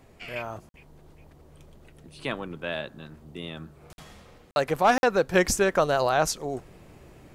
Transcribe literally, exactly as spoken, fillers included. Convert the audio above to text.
Yeah. If you can't win with that, then damn. Like if I had the pick stick on that last, oh,